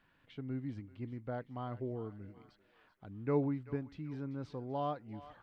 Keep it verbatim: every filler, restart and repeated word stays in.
action movies and give me back my horror movies. I know we've been teasing this a lot. You've